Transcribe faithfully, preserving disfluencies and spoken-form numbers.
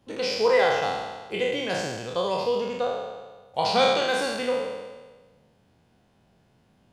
থেকে সরে আসা, এটা কি মেসেজ দিল? তাদের অসহযোগিতা, অসহায়ত্বের মেসেজ দিল।